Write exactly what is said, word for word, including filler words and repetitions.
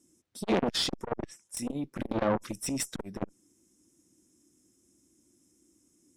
Kiel ŝi povis scii pri la oficistoj de